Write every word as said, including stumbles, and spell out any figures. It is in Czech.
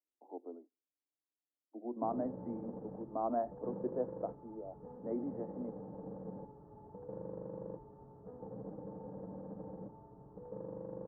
pochopili. Pokud máme síť, pokud máme rozbité vztahy a nevyřešený